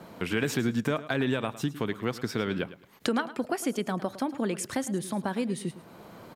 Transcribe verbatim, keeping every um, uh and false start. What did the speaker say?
Je laisse les auditeurs aller lire l'article pour découvrir ce que cela veut dire. Thomas, pourquoi c'était important pour l'Express de s'emparer de ce